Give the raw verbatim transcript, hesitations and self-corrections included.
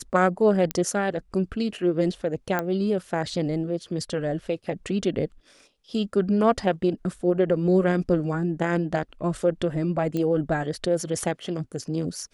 Spargo had decided a complete revenge for the cavalier fashion in which Mister Elphick had treated it, he could not have been afforded a more ample one than that offered to him by the old barrister's reception of this news.